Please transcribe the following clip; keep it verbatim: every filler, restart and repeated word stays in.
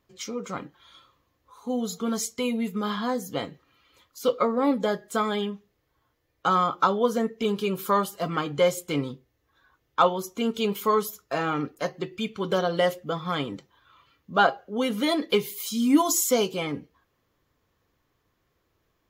children? Who's gonna stay with my husband? So around that time, uh, I wasn't thinking first at my destiny. I was thinking first um, at the people that I left behind. But within a few seconds,